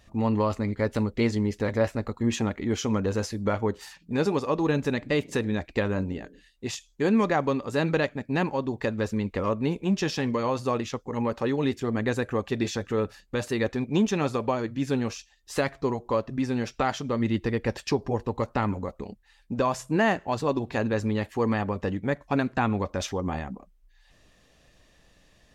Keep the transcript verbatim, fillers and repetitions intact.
mondva azt nekik egyszer, hogy pénzügyminiszterek lesznek, akkor jussanak, jusson majd az eszükbe, hogy én azon az adórendszernek egyszerűnek kell lennie. És önmagában az embereknek nem adókedvezményt kell adni, nincsen semmi baj azzal, és akkor majd, ha jólétről, meg ezekről a kérdésekről beszélgetünk, nincsen az a baj, hogy bizonyos szektorokat, bizonyos társadalmi rétegeket, csoportokat támogatunk. De azt ne az adókedvezmények formájában tegyük meg, hanem támogatás formájában.